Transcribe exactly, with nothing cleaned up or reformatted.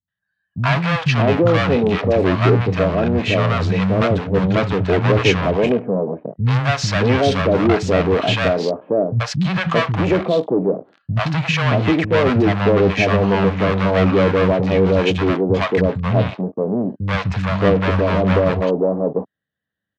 اگر چنین کاری اتفاقا می‌شود نشان از همت و قدرت و توان شما باشد. اینقدر سریع و ساده اثر بخش پس گیر کار کجاست؟ وقتی که شما یک بار تمام نشان‌ها و یادآورهای رابطه گذشته را کشف می‌کنید و اتفاقا بارها و بارها